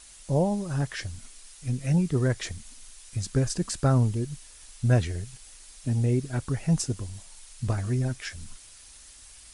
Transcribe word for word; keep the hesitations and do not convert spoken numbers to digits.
All action in any direction is best expounded, measured, and made apprehensible by reaction.